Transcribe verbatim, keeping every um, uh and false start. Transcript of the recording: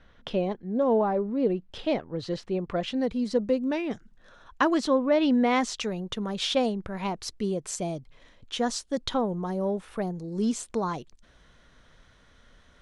Can't, no, I really can't resist the impression that he's a big man. I was already mastering, to my shame, perhaps be it said, just the tone my old friend least liked.